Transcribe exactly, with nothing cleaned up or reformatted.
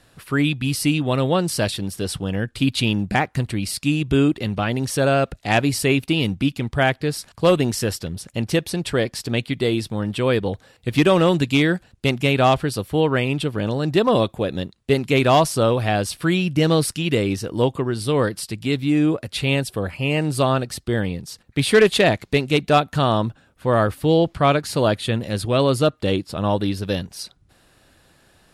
free B C one oh one sessions this winter, teaching backcountry ski boot and binding setup, A V I safety and beacon practice, clothing systems, and tips and tricks to make your days more enjoyable. If you don't own the gear, Bentgate offers a full range of rental and demo equipment. Bentgate also has free demo ski days at local resorts to give you a chance for hands-on experience. Be sure to check bentgate dot com for our full product selection as well as updates on all these events.